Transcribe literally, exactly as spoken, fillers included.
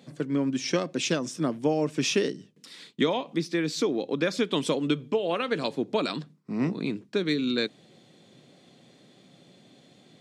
För med om du köper tjänsterna var för sig. Ja, visst är det så. Och dessutom så om du bara vill ha fotbollen mm. och inte vill